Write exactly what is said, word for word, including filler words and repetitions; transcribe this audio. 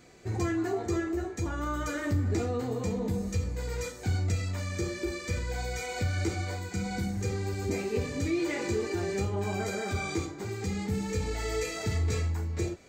Cuando, cuando, cuando take me that you adore.